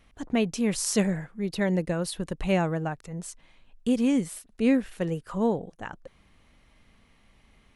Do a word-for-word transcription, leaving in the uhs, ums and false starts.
"But my dear sir," returned the ghost with a pale reluctance, "it is fearfully cold out there."